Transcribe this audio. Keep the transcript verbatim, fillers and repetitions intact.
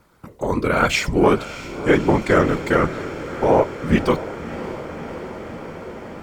András volt jegybankelnökkel a vita